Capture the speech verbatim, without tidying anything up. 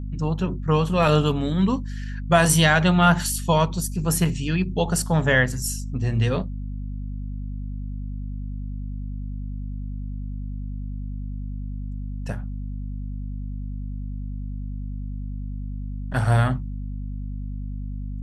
do outro, pro outro lado do mundo, baseado em umas fotos que você viu e poucas conversas, entendeu? Tá. Aham.